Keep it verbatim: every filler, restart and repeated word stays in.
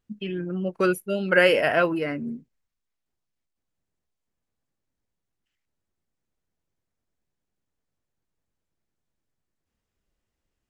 ام كلثوم رايقه قوي يعني.